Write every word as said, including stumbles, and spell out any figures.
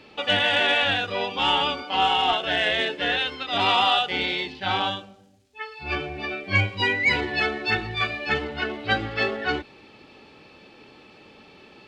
De roman pare de tradition.